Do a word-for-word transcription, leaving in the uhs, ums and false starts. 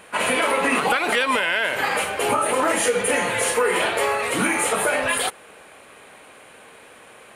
Dá no game, man. Preparation team, spring. Leaks effect.